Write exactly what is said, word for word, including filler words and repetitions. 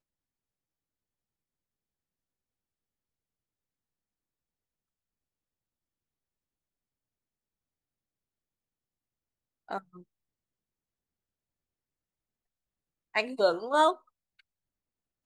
Ờ, ảnh hưởng đúng không?